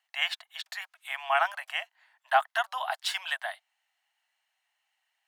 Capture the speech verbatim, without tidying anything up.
Test strip ᱮᱢ ᱢᱟᱲᱟᱝ ᱨᱮᱜᱮ doctor ᱫᱚ ᱟᱹᱪᱷᱤᱢ ᱞᱮᱫᱟᱭ ᱾